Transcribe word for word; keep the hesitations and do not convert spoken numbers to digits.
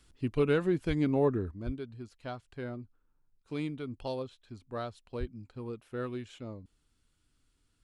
He put everything in order, mended his caftan, cleaned and polished his brass plate until it fairly shone.